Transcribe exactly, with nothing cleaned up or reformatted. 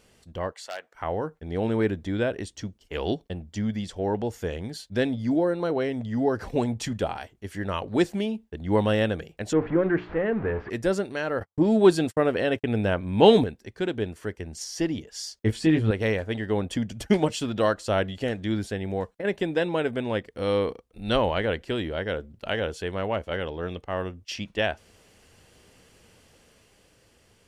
dark side power, and the only way to do that is to kill and do these horrible things, then you are in my way and you are going to die. If you're not with me, then you are my enemy. And so if you understand this, it doesn't matter who was in front of Anakin in that moment. It could have been freaking Sidious. If Sidious was like, hey, I think you're going too too much to the dark side, you can't do this anymore, Anakin then might have been like, uh, no, I gotta kill you. I gotta, I gotta save my wife. I gotta learn the power to cheat death.